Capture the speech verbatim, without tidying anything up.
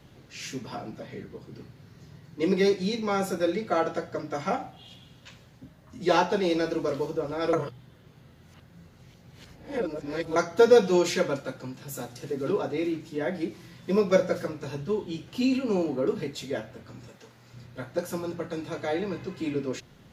ಶುಭ ಅಂತ ಹೇಳಬಹುದು. ನಿಮಗೆ ಈ ಮಾಸದಲ್ಲಿ ಕಾಡತಕ್ಕಂತಹ ಯಾತನೆ ಏನಾದ್ರೂ ಬರಬಹುದು. ಅನಾರೋಗ್ಯ, ರಕ್ತದ ದೋಷ ಬರ್ತಕ್ಕಂತಹ ಸಾಧ್ಯತೆಗಳು, ಅದೇ ರೀತಿಯಾಗಿ ನಿಮಗ್ ಬರ್ತಕ್ಕಂತಹದ್ದು ಈ ಕೀಲು ನೋವುಗಳು ಹೆಚ್ಚಿಗೆ ಆಗ್ತಕ್ಕಂಥದ್ದು. ರಕ್ತಕ್ಕೆ ಸಂಬಂಧಪಟ್ಟಂತಹ ಕಾಯಿಲೆ ಮತ್ತು ಕೀಲು ದೋಷ